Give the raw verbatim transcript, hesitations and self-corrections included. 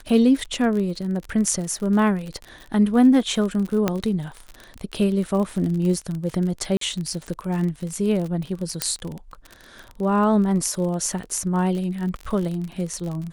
Caliph Charid and the princess were married, and when their children grew old enough, the Caliph often amused them with imitations of the Grand Vizier when he was a stork, while Mansour sat smiling and pulling his long